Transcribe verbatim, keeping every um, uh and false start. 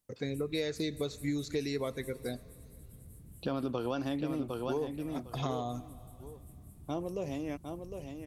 करते हैं लोग, ऐसे ही बस व्यूज के लिए बातें करते हैं। क्या मतलब भगवान है कि नहीं? भगवान है कि नहीं? हाँ हाँ मतलब है, हाँ मतलब है।